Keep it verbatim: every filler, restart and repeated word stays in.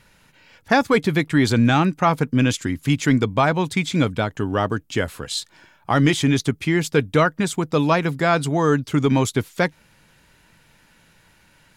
Pathway to Victory is a nonprofit ministry featuring the Bible teaching of Doctor Robert Jeffress. Our mission is to pierce the darkness with the light of God's Word through the most effective